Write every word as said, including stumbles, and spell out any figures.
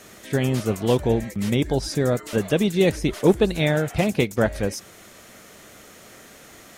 strains of local maple syrup, the W G X C Open Air Pancake Breakfast.